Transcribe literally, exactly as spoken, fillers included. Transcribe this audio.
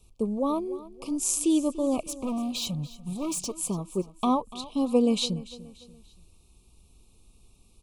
The one conceivable explanation voiced itself without her volition.